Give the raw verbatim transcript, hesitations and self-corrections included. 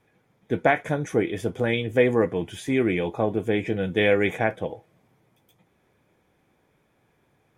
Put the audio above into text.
The backcountry is a plain favorable to cereal cultivation and dairy cattle.